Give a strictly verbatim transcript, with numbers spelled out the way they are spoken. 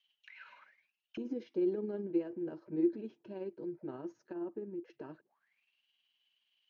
Diese Stellungen werden nach Möglichkeit und Maßgabe mit Stacheln